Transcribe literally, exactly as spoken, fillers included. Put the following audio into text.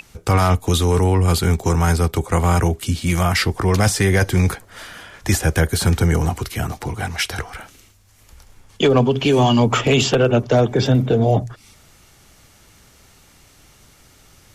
találkozóról, az önkormányzatokra váró kihívásokról beszélgetünk. Tisztelettel köszöntöm, jó napot kívánok, polgármester úr! Jó napot kívánok, és szeretettel köszöntöm a